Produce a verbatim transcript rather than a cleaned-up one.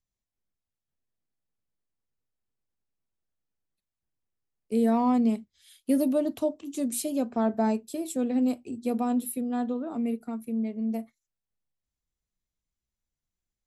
Yani ya da böyle topluca bir şey yapar belki. Şöyle hani yabancı filmlerde oluyor, Amerikan filmlerinde